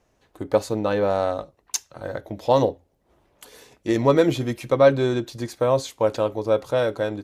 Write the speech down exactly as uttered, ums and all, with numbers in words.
que personne n'arrive à, à comprendre. Et moi-même, j'ai vécu pas mal de, de petites expériences, je pourrais te les raconter après, quand même, des